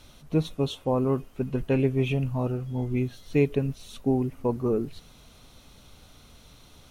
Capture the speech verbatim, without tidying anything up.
This was followed with the television horror movie "Satan's School for Girls".